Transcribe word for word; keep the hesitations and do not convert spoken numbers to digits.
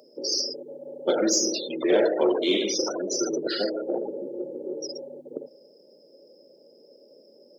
Vergiss nicht, wie wertvoll jedes einzelne Geschöpf ist.